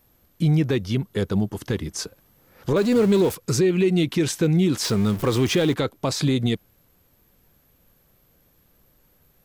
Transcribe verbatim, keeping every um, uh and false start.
и не дадим этому повториться. Владимир Милов, заявления Кирстен Нильсен прозвучали как последнее